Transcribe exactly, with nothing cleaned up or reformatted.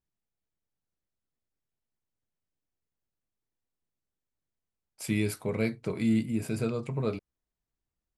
Sí, es correcto. Y, y ese es el otro problema.